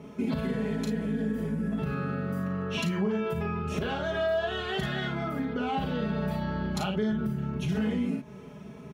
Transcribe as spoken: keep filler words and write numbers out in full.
She went telling everybody I'd been drinking.